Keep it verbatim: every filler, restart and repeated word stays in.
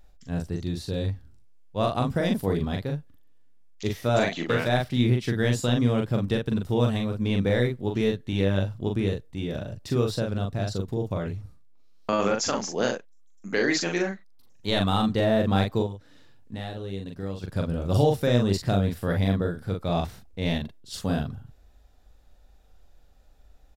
as they do say. Well, I'm praying for you, Micah. If uh, Thank you, Brad. If after you hit your Grand Slam, you want to come dip in the pool and hang with me and Barry, we'll be at the uh, we'll be at the uh, two oh seven El Paso pool party. Oh, that sounds lit. Barry's gonna be there? Yeah, Mom, Dad, Michael, Natalie, and the girls are coming over. The whole family's coming for a hamburger cook-off and swim.